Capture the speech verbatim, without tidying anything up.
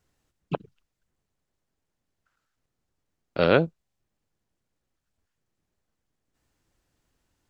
Euh,